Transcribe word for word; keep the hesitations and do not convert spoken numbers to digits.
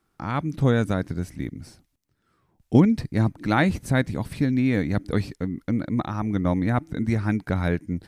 Abenteuerseite des Lebens. Und ihr habt gleichzeitig auch viel Nähe. Ihr habt euch ähm, im, im Arm genommen, ihr habt in die Hand gehalten.